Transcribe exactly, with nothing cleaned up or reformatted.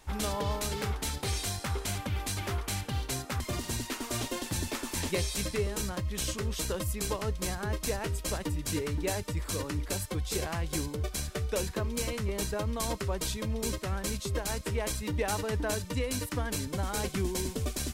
Я тебе напишу, что сегодня опять по тебе я тихонько скучаю. Только мне не дано почему-то мечтать, я тебя в этот день вспоминаю.